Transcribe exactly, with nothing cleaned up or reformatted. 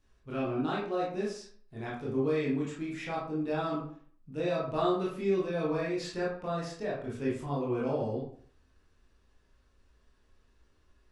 But on a night like this, and after the way in which we've shot them down, they are bound to feel their way step by step if they follow at all.